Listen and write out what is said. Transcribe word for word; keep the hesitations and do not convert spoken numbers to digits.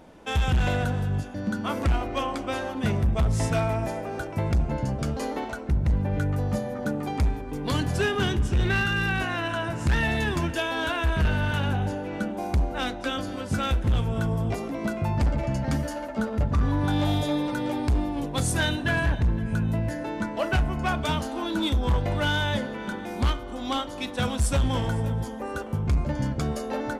Habrá bomba me passar. Monte Mantina, Seuda, na tampa sacramo. Osanda, oda for Baba Kunyi wo cry, Makuma kita musamo.